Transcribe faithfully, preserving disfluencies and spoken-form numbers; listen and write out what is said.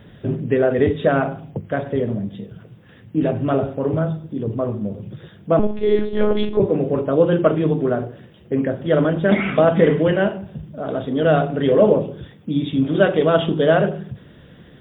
de la derecha castellano-manchega y las malas formas y los malos modos. Vamos, que el señor Vico, como portavoz del Partido Popular en Castilla-La Mancha, va a hacer buena a la señora Río Lobos y sin duda que va a superar